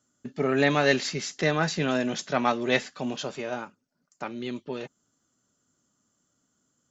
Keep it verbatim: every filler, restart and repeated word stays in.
el problema del sistema, sino de nuestra madurez como sociedad. También puede.